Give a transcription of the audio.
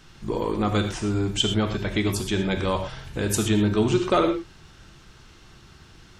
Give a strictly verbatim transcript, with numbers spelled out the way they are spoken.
bo nawet przedmioty takiego codziennego, codziennego użytku, ale